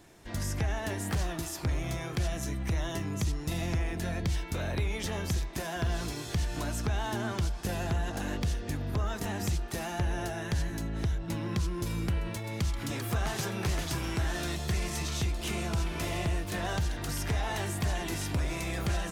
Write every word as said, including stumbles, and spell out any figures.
Пускай остались мы в разных континентах, Париж, Амстердам, Москва, Алмата, любовь навсегда. М-м-м. Не важно, между нами тысячи километров, пускай остались мы в разных